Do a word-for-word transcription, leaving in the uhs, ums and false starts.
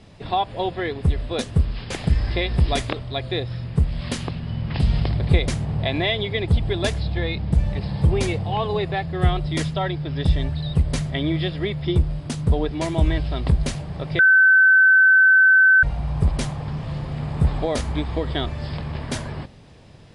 hop over it with your foot. Okay, like like this. Okay, and then you're gonna keep your legs straight and swing it all the way back around to your starting position, and you just repeat, but with more momentum. Okay. Four. Do four counts.